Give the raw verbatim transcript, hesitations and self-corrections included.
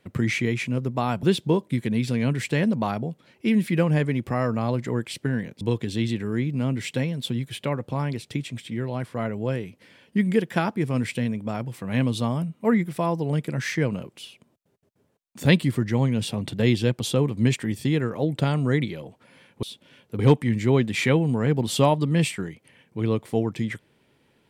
Appreciation of the Bible. This book, you can easily understand the Bible, even if you don't have any prior knowledge or experience. The book is easy to read and understand, so you can start applying its teachings to your life right away. You can get a copy of Understanding the Bible from Amazon, or you can follow the link in our show notes. Thank you for joining us on today's episode of Mystery Theater Old Time Radio. We hope you enjoyed the show and were able to solve the mystery. We look forward to your